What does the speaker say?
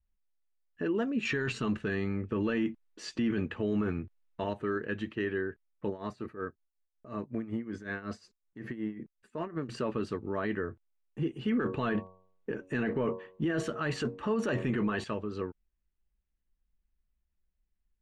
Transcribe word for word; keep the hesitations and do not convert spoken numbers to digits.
Hey, let me share something. The late Stephen Tolman, author, educator, philosopher, uh, when he was asked if he thought of himself as a writer, he, he replied, and I quote, "Yes, I suppose I think of myself as a